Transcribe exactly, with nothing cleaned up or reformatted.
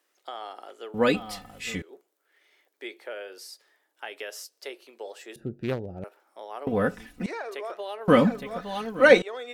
uh, the right uh, shoe, because I guess taking both shoes would be a lot of a lot of work. Yeah, take up a lot of room. Take up a lot of room. Right. You only need